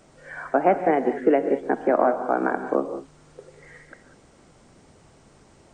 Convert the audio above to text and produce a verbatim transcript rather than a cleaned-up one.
a hetvenedik születésnapja alkalmából.